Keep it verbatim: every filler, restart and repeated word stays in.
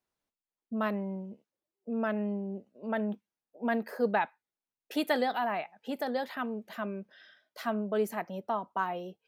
มัน มัน มัน มันคือแบบ พี่จะเลือกอะไรอะ พี่จะเลือกทำ ทำ ทำบริษัทนี้ต่อไป